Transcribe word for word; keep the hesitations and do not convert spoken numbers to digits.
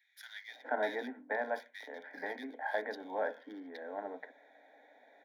أنا جالي في بالك في بالي حاجة دلوقتي وأنا باكلمك.